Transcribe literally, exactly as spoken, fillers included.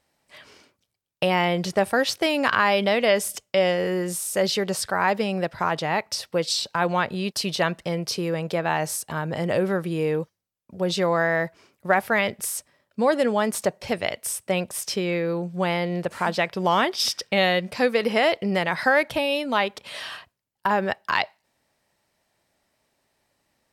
And the first thing I noticed is, as you're describing the project, which I want you to jump into and give us um, an overview, was your reference more than once to pivots, thanks to when the project launched and COVID hit and then a hurricane. Like, um, I,